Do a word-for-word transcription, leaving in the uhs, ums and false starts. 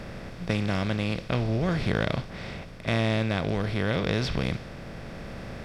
they nominate a war hero. And that war hero is William